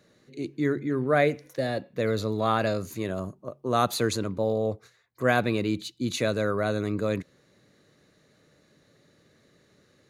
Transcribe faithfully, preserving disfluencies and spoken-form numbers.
You're you're right that there was a lot of, you know, uh, lobsters in a bowl grabbing at each each other rather than going